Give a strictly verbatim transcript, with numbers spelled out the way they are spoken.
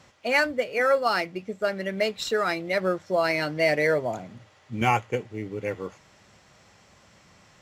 And the airline, because I'm going to make sure I never fly on that airline. Not that we would ever